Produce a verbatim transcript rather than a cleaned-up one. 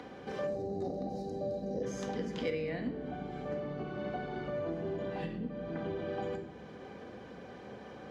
This is Gideon.